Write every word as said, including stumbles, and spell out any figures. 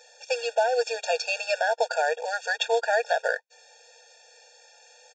and you buy with your Titanium Apple Card or Virtual Card Member.